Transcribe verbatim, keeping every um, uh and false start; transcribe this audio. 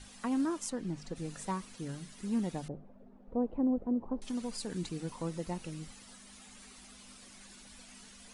I am not certain as to the exact year, the unit of it, though I can with unquestionable certainty record the decade.